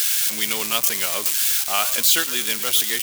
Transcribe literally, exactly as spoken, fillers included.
we know nothing of, uh, and certainly the investigation